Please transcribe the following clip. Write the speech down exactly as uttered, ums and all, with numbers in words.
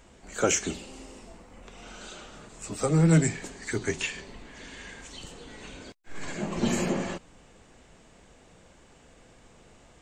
Birkaç gün. Sultan öyle bir köpek.